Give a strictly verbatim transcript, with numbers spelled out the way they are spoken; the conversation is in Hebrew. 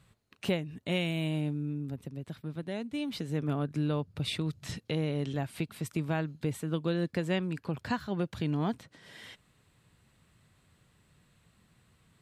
כן, ואתם בטח בוודאי יודעים שזה מאוד לא פשוט להפיק פסטיבל בסדר גודל כזה מכל כך הרבה בחינות.